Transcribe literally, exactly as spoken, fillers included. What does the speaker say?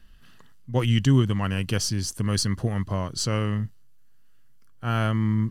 what you do with the money, I guess, is the most important part. So um,